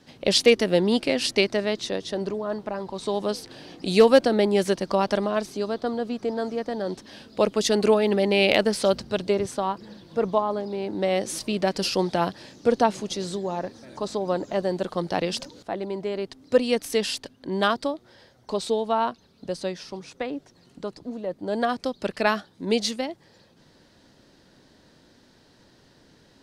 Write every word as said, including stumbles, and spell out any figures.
e shteteve mike, shteteve që qëndruan pranë Kosovës, jo vetëm me njëzet e katër mars, jo vetëm në vitin nëntëdhjetë e nëntë, por po qëndrojnë me ne edhe sot përderisa përballemi me sfida të shumta për ta fuqizuar Kosovën edhe ndërkombëtarisht. Faleminderit përjetësisht NATO, Kosova besoj shumë shpejt do të ulet në NATO për krah miqve.